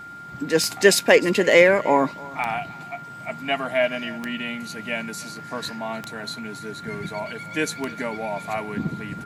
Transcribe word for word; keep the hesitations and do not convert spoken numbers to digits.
just dissipating into the air, or? Uh, I've never had any readings. Again, this is a personal monitor. As soon as this goes off, if this would go off, I would leave.